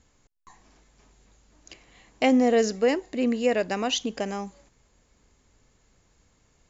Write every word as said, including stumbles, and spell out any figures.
эн эр эс бэ премьера домашний канал